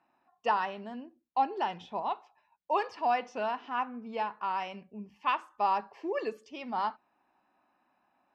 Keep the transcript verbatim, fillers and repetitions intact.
deinen Onlineshop. Und heute haben wir ein unfassbar cooles Thema.